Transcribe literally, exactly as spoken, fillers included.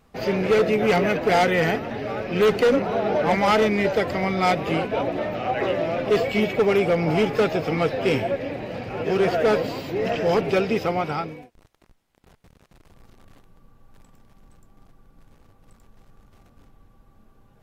सिंधिया जी भी हमें प्यारे हैं, लेकिन हमारे नेता कमलनाथ जी इस चीज को बड़ी गंभीरता से समझते हैं और इसका बहुत जल्दी समाधान।